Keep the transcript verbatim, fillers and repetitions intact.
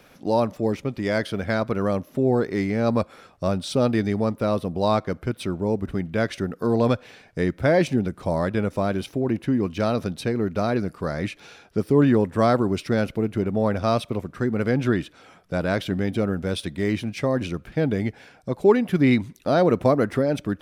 law enforcement. The accident happened around four a.m. on Sunday in the one thousand block of Pitzer Road between Dexter and Earlham. A passenger in the car, identified as forty-two-year-old Jonathan Taylor, died in the crash. The thirty-year-old driver was transported to a Des Moines hospital for treatment of injuries. That accident remains under investigation. Charges are pending. According to the Iowa Department of Transportation,